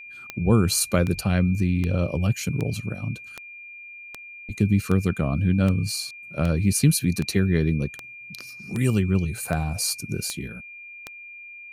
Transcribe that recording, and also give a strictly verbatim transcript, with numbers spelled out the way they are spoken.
worse by the time the uh, election rolls around. He could be further gone. Who knows? Uh, he seems to be deteriorating like really, really fast this year.